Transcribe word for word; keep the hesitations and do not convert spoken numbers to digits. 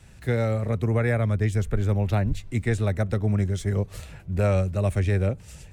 que retrobaré ara mateix després de molts anys i que és la cap de comunicació de, de la Fageda,